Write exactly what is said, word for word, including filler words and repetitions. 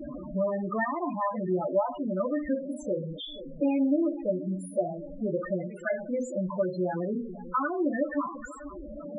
Well, I'm glad I happened to be out walking and overtook the stage. Fan Newton said, with a kind of frankness and cordiality, I'm Mary Cox.